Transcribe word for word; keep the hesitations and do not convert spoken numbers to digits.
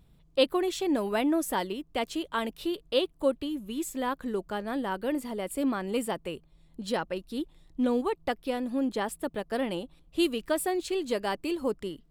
एकोणीसशे नवव्याण्णऊ साली त्याची आणखी एक कोटी वीस लाख लोकांना लागण झाल्याचे मानले जाते, ज्यापैकी नव्वद टक्क्यांहून जास्त प्रकरणे ही विकसनशील जगातील होती.